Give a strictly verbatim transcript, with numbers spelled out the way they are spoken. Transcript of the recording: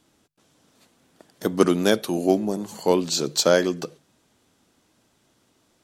A brunette woman holds a child